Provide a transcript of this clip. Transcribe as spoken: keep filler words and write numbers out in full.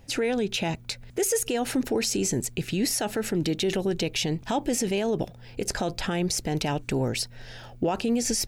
It's rarely checked. This is Gail from Four Seasons. If you suffer from digital addiction, help is available. It's called Time Spent Outdoors. Walking is a